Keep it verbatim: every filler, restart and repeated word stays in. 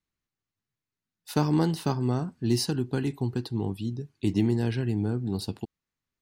Farman Farma laissa le palais complètement vide et déménagea les meubles dans sa propriété.